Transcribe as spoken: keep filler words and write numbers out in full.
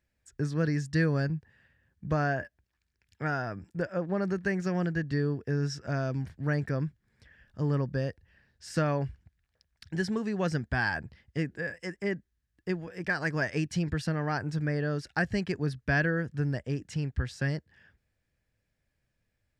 is what he's doing. But um, the, uh, one of the things I wanted to do is um, rank them a little bit. So this movie wasn't bad. It it it it, it got like what eighteen percent on Rotten Tomatoes. I think it was better than the eighteen percent.